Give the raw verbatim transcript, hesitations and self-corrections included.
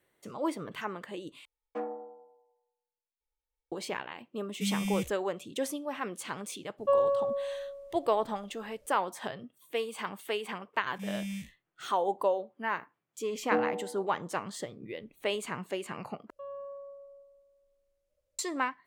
什么？为什么他们可以活下来？你有没有去想过这个问题？就是因为他们长期的不沟通，不沟通就会造成非常非常大的壕沟，那接下来就是万丈深渊，非常非常恐怖，是吗？